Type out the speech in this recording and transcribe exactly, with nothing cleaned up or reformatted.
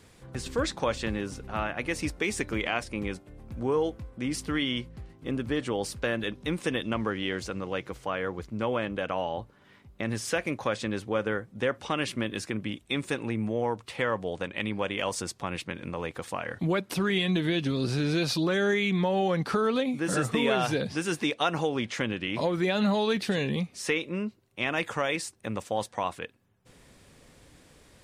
His first question is, uh, I guess he's basically asking is, will these three individuals spend an infinite number of years in the lake of fire with no end at all? And his second question is whether their punishment is going to be infinitely more terrible than anybody else's punishment in the lake of fire. What three individuals? Is this Larry, Moe, and Curly? This or is the who uh, is this? This is the unholy trinity. Oh, the unholy trinity. Satan, Antichrist, and the false prophet.